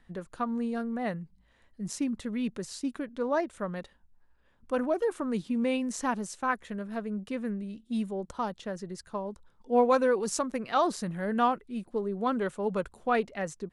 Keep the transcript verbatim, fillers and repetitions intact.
and of comely young men, and seemed to reap a secret delight from it. But whether from the humane satisfaction of having given the evil touch, as it is called, or whether it was something else in her, not equally wonderful, but quite as